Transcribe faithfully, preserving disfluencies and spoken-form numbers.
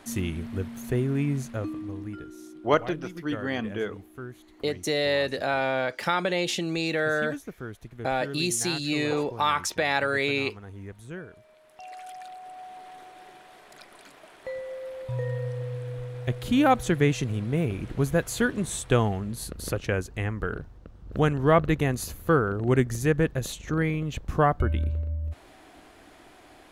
C. Lipthales of Miletus. What did the three grand do? It did uh, combination meter, uh, E C U, aux battery. He observed. A key observation he made was that certain stones, such as amber, when rubbed against fur, would exhibit a strange property.